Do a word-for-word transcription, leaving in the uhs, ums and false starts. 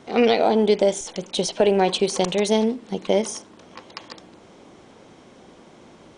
I'm going to go ahead and do this with just putting my two centers in, like this.